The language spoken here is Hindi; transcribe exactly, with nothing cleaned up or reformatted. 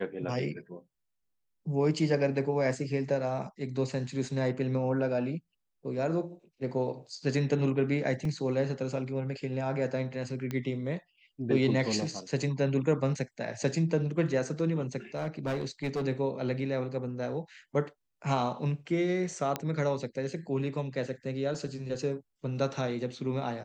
क्या खेला भाई क्रिकेट वो। वही चीज अगर देखो वो ऐसे ही खेलता रहा, एक दो सेंचुरी उसने आईपीएल में और लगा ली, तो यार वो देखो सचिन तेंदुलकर भी आई थिंक सोलह सत्रह साल की उम्र में खेलने आ गया था इंटरनेशनल क्रिकेट टीम में। तो ये बिल्कुल नेक्स्ट सोलह साल। सचिन तेंदुलकर बन सकता है, सचिन तेंदुलकर जैसा तो नहीं बन सकता कि भाई उसके तो देखो अलग ही लेवल का बंदा है वो, बट हाँ उनके साथ में खड़ा हो सकता है। जैसे कोहली को हम कह सकते हैं कि यार सचिन जैसे बंदा था ये जब शुरू में आया,